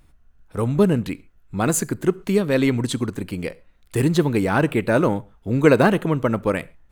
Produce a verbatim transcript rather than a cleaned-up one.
ரொம்ப நன்றி, மனசுக்கு திருப்தியா வேலைய முடிச்சு கொடுத்திருக்கீங்க. தெரிஞ்சவங்க யாரு கேட்டாலும் உங்கள தான் ரெகமண்ட் பண்ண போறேன்.